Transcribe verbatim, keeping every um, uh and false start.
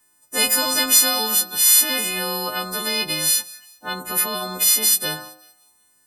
They call themselves the studio and the ladies, and perform sister.